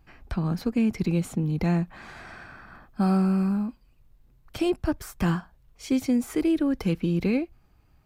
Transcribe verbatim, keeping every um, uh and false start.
더 소개해드리겠습니다. 어, K-팝 스타 시즌 쓰리로 데뷔를